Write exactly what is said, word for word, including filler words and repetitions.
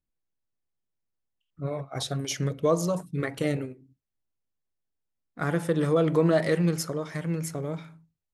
اه، عشان مش متوظف في مكانه. عارف اللي هو الجملة ارمي لصلاح ارمي لصلاح.